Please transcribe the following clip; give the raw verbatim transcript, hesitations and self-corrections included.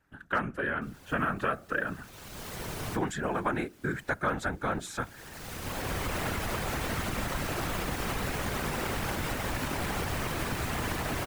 kantajan, sanansaattajan. Tunsin olevani yhtä kansan kanssa.